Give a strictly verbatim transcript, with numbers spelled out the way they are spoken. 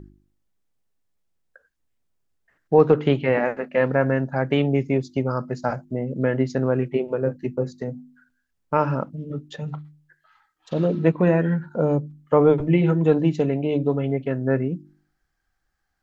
वो तो ठीक है यार, कैमरामैन था, टीम भी थी उसकी वहां पे साथ में, मेडिसिन वाली टीम अलग थी फर्स्ट टाइम। हाँ हाँ। अच्छा। चलो देखो यार, प्रोबेबली हम जल्दी चलेंगे, एक दो महीने के अंदर ही।